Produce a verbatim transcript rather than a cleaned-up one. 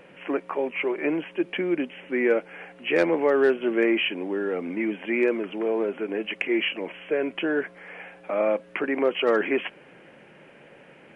Slick Cultural Institute. It's the uh, gem of our reservation. We're a museum as well as an educational center. Uh, pretty much our history